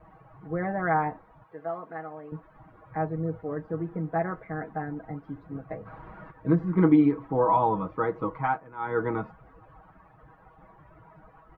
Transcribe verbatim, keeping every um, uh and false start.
where they're at developmentally as we move forward so we can better parent them and teach them the faith. And this is going to be for all of us, right? So Kat and I are going to